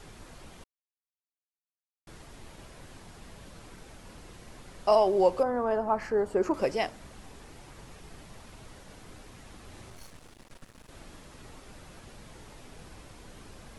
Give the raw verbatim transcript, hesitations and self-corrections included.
哦，我个人认为的话是随处可见。